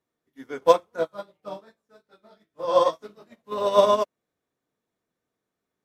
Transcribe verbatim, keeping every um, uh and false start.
Tu veux pas que ta femme t'emmène, ça te marie pas, ça te marie pas.